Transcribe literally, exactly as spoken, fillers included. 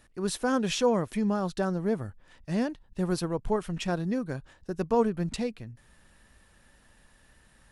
It was found ashore a few miles down the river, and there was a report from Chattanooga that the boat had been taken.